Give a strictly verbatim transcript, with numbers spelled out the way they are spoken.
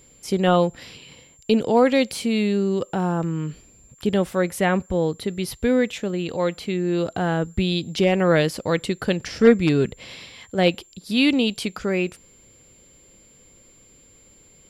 You know, in order to, um, you know, for example, to be spiritually or to uh, be generous or to contribute, like you need to create